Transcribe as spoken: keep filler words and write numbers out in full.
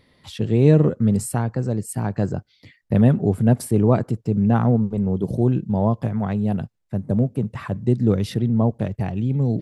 غير من الساعة كذا للساعة كذا، تمام. وفي نفس الوقت تمنعه من دخول مواقع معينة، فأنت ممكن تحدد له عشرين موقع تعليمي